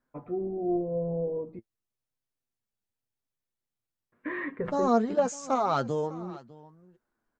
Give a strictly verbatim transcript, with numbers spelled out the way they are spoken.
Ma tu ti... che stai... No, rilassato.